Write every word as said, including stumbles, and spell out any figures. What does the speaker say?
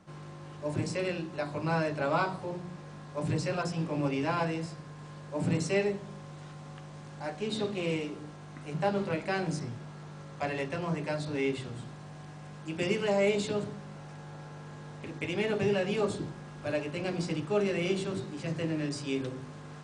ofrecer el, la jornada de trabajo, ofrecer las incomodidades, ofrecer aquello que está a nuestro alcance para el eterno descanso de ellos. Y pedirles a ellos, primero pedirle a Dios para que tenga misericordia de ellos y ya estén en el cielo.